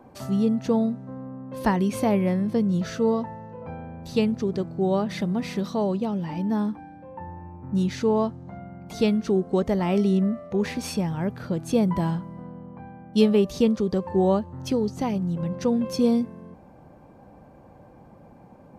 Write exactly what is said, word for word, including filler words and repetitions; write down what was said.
福音中，法利赛人问你说，天主的国什么时候要来呢？你说，天主国的来临不是显而可见的，因为天主的国就在你们中间。